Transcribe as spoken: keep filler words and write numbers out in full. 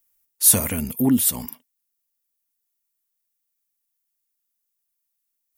Sören Olsson.